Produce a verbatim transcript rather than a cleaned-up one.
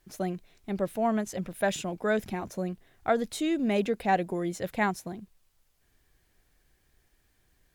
counseling and performance and professional growth counseling are the two major categories of counseling.